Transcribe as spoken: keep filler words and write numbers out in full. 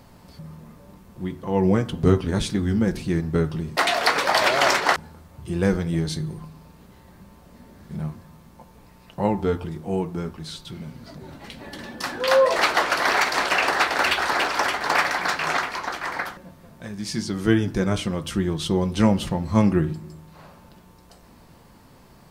We all went to Berkeley. Actually, we met here in Berkeley eleven years ago. You know, all Berkeley, all Berkeley students. And this is a very international trio. So on drums from Hungary,